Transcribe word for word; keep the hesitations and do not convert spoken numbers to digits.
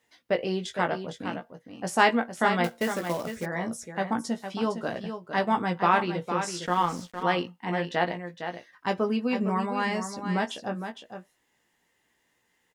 but age caught, but up, age with caught up with me. Aside, Aside from my physical, from my physical appearance, appearance, I want to, I feel, want to good. feel good. I want my body, want my to, feel body strong, to feel strong, light, energetic. energetic. I believe we've I believe normalized, normalized much of much of